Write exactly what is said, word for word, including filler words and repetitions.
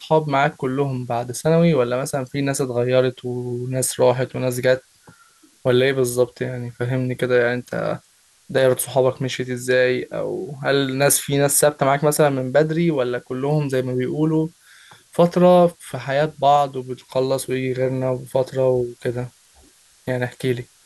صحاب معاك كلهم بعد ثانوي، ولا مثلا في ناس اتغيرت وناس راحت وناس جت، ولا ايه بالظبط؟ يعني فهمني كده، يعني انت دايرة صحابك مشيت ازاي؟ او هل الناس في ناس ثابتة معاك مثلا من بدري، ولا كلهم زي ما بيقولوا فترة في حياة بعض وبتخلص ويجي غيرنا وفترة وكده؟ يعني احكي لي.